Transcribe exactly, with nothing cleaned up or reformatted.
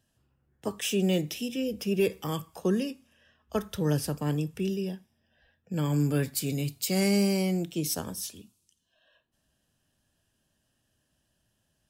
पक्षी ने धीरे धीरे आंख खोली और थोड़ा सा पानी पी लिया। नामवर जी ने चैन की सांस ली।